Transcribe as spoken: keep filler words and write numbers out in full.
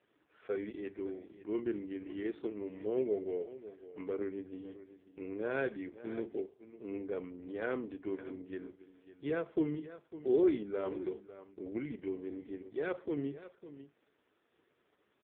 fawi e dow dombel ngel yeeso mum mawgo ngo mbaroridi ŋaaɗi hunnuko ngam ñaamde dombel ngel yaafomi oyi laamɗo wulli dombel ngel yaafomi